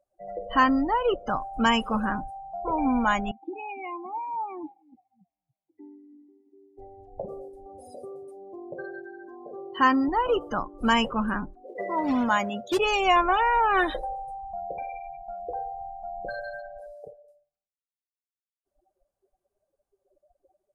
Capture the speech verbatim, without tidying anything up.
はんなりと舞妓はん。ほんまに綺麗やな。はんなりと舞妓はん。ほんまに綺麗やな。